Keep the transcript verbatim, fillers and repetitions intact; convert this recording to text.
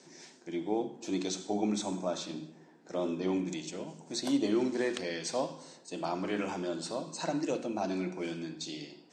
그리고 주님께서 복음을 선포하신 그런 내용들이죠. 그래서 이 내용들에 대해서 이제 마무리를 하면서 사람들이 어떤 반응을 보였는지,